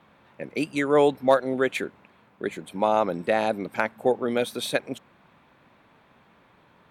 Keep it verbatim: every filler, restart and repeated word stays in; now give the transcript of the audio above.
and eight-year-old Martin Richard. Richard's mom and dad in the packed courtroom as the sentence